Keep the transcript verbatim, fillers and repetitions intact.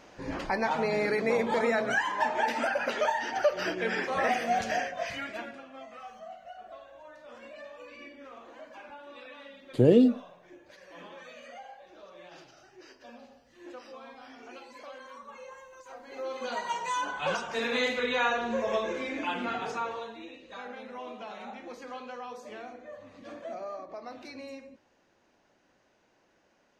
Anak ni Rene Imperial. Okay. Anak ni Rene Imperial, pamangkin, anak asawa ni Carmen Ronda. Hindi po si Ronda Rousey, ha? Uh, pamangkin ni